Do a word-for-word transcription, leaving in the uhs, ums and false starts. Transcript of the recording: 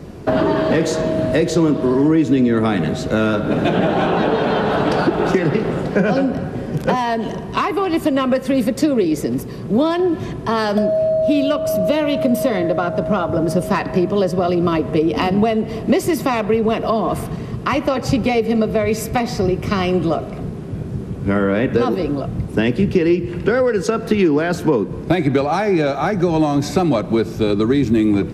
Ex excellent reasoning, Your Highness. Uh, Kitty? um, um, I voted for number three for two reasons. One, um, he looks very concerned about the problems of fat people, as well he might be. And when Missus Fabry went off, I thought she gave him a very specially kind look. All right. Loving look. Thank you, Kitty. Durward, it's up to you. Last vote. Thank you, Bill. I, uh, I go along somewhat with uh, the reasoning that